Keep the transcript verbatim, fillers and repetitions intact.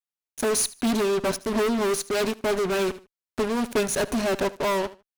So speedily was the railway ready for the raid, the Wolverines at the head of all.